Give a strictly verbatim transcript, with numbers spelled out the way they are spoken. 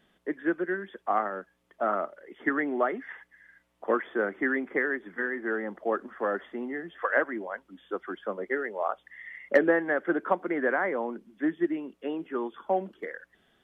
exhibitors are uh, Hearing Life. Of course, uh, hearing care is very, very important for our seniors, for everyone who suffers from a hearing loss. And then uh, for the company that I own, Visiting Angels Home Care.